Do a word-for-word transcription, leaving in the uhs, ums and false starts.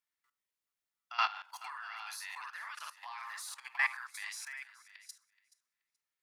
uh, corner I was in, where there was a block that Schoonmaker missed.